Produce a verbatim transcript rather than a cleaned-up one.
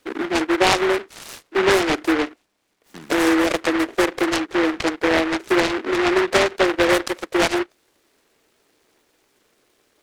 inolvidable y muy emotivo. Eh, de reconocer que no en cuanto a emoción, el momento pues, de ver que efectivamente